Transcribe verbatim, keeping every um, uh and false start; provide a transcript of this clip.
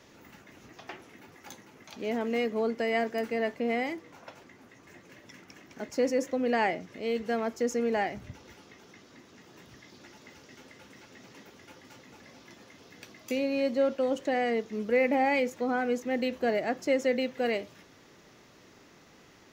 ये हमने घोल तैयार करके रखे हैं। अच्छे से इसको मिलाए, एकदम अच्छे से मिलाए। फिर ये जो टोस्ट है, ब्रेड है, इसको हम इसमें डीप करें, अच्छे से डीप करें।